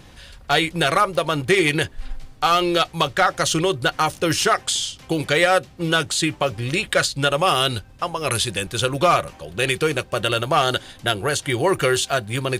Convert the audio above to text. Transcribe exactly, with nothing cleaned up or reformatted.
ay naramdaman din ang magkakasunod na aftershocks kung kaya't nagsipaglikas na naman ang mga residente sa lugar. Kaugnay nito ay nagpadala naman ng rescue workers at humanitarian